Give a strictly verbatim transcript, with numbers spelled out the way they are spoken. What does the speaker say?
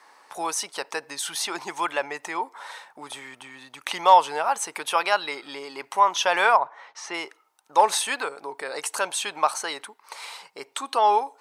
prouve aussi qu'il y a peut-être des soucis au niveau de la météo ou du, du, du climat en général, c'est que tu regardes les, les, les points de chaleur, c'est dans le sud, donc extrême sud, Marseille et tout, et tout en haut,